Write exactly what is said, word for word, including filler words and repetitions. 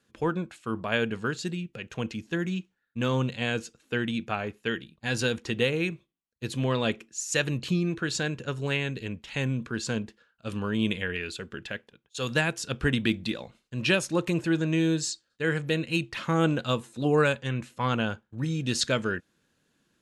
important for biodiversity by twenty thirty, known as thirty by thirty. As of today, it's more like seventeen percent of land and ten percent of marine areas are protected. So that's a pretty big deal. And just looking through the news, there have been a ton of flora and fauna rediscovered.